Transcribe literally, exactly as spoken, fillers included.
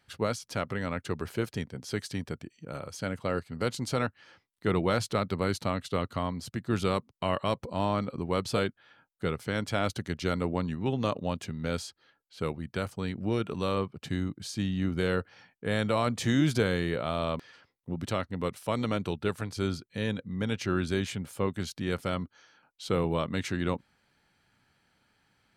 West. It's happening on October fifteenth and sixteenth at the uh, Santa Clara Convention Center. Go to west dot device talks dot com. The speakers up are up on the website. We've got a fantastic agenda, one you will not want to miss. So we definitely would love to see you there. And on Tuesday, um, we'll be talking about fundamental differences in miniaturization-focused D F M. So uh, make sure you don't